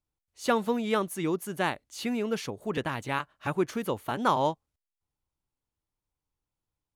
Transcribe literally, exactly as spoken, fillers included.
像风一样自由自在、轻盈地守护着大家，还会吹走烦恼哦。